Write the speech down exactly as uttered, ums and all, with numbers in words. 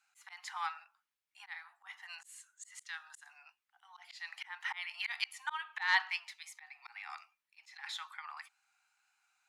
spent on, you know, weapons systems and election campaigning. You know, it's not a bad thing to be spending money on international criminal accounts.